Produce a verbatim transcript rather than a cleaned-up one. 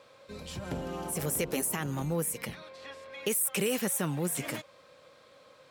Se você pensar numa música, escreva essa música.